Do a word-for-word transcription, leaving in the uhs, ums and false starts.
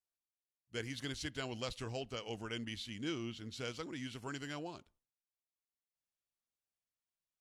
that he's going to sit down with Lester Holt over at N B C News and says, I'm going to use it for anything I want.